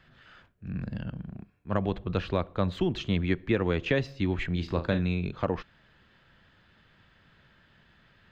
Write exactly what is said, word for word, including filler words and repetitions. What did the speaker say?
работа подошла к концу, точнее ее первая часть, и в общем есть локальный хороший